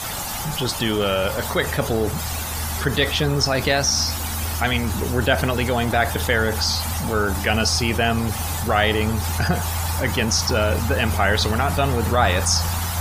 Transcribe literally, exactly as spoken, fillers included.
just do a, a quick couple predictions, I guess. I mean, we're definitely going back to Ferrix. We're gonna see them rioting against uh, the Empire, so we're not done with riots.